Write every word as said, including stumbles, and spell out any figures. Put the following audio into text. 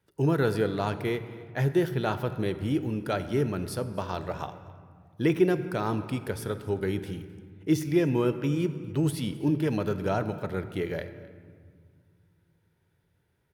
عمر رضی اللہ کے عہد خلافت میں بھی ان کا یہ منصب بحال رہا، لیکن اب کام کی کثرت ہو گئی تھی، اس لیے مُعَقِیب دوسی ان کے مددگار مقرر کیے گئے۔